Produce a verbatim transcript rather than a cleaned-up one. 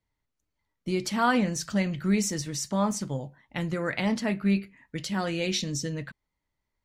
The Italians claimed Greece as responsible, and there were anti-Greek retaliations in the country.